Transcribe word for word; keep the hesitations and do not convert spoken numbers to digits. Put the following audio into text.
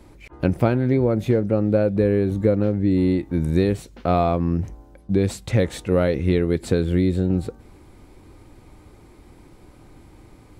And finally, once you have done that, there is gonna be this um this text right here which says reasons.